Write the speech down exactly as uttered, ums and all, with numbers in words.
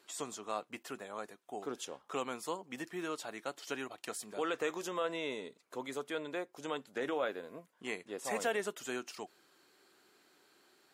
주 선수가 밑으로 내려가야 됐고 그렇죠. 그러면서 미드필더 자리가 두 자리로 바뀌었습니다. 원래 대구주만이 거기서 뛰었는데 구주만이 또 내려와야 되는 예, 예 세 자리에서 두 자리로 줄었고